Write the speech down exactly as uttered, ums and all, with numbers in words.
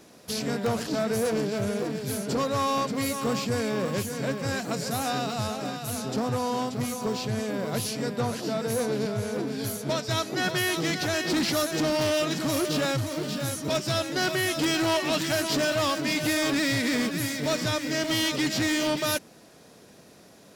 چه دختره تو را میکشه عشق حسن، تو را میکشه عشق دختره. بازم نمیگی که چی شد طول کوچه، بازم نمیگی رو آخر چرا میگیری، بازم نمیگی چی اومد